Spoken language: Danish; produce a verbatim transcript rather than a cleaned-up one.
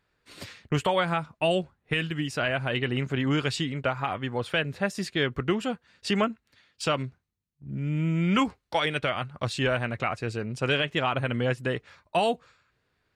Nu står jeg her, og heldigvis er jeg her ikke alene, fordi ude i regien, der har vi vores fantastiske producer, Simon, som nu går ind ad døren og siger, at han er klar til at sende. Så det er rigtig rart, at han er med os i dag. Og